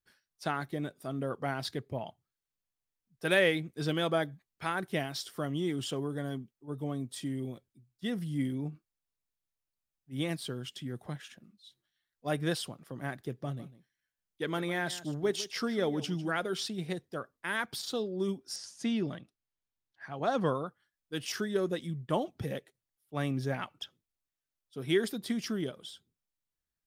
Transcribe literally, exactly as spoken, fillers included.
talking Thunder basketball. Today is a mailbag podcast from you, so we're gonna we're going to give you the answers to your questions, like this one from at Get Bunny. Get Money asks, which, which trio, trio would you would rather see hit their absolute ceiling? However, the trio that you don't pick flames out. So here's the two trios.